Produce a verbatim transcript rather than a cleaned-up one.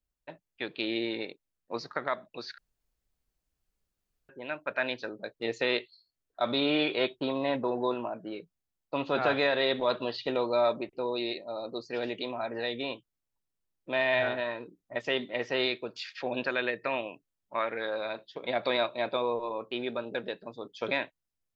क्योंकि उसका का उस ये ना पता नहीं चलता। जैसे अभी एक टीम ने दो गोल मार दिए, तुम हाँ सोचोगे अरे बहुत मुश्किल होगा, अभी तो ये अ, दूसरी वाली टीम हार जाएगी। हाँ मैं ऐसे ही ऐसे ही कुछ फोन चला लेता हूँ और अ, छो- या तो या, या तो टीवी बंद कर देता हूँ, सोचोगे।